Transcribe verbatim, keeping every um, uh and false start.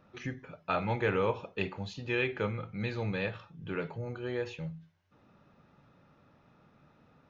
occupe à Mangalore est considérée comme maison-mère de la congrégation.